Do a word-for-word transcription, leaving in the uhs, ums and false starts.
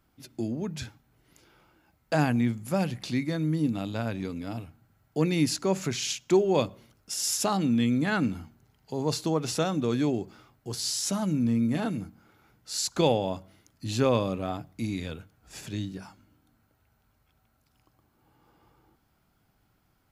ord. Är ni verkligen mina lärjungar? Och ni ska förstå sanningen. Och vad står det sen då? Jo, och sanningen ska göra er fria.